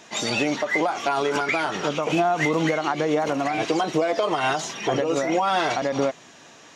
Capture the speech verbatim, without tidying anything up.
Junjing Petulak Kalimantan. Contohnya burung jarang ada ya teman-teman. Nah, cuman dua ekor mas. Ada dua. Semua. Ada dua.